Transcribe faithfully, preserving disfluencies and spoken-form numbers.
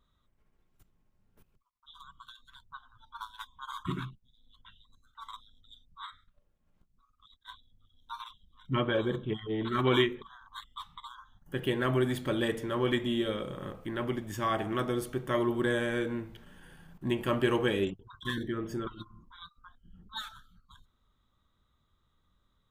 Vabbè, perché il Napoli, perché il Napoli di Spalletti, il Napoli di, eh, il Napoli di Sarri, non ha dato spettacolo pure in- nei campi europei. Champions, no.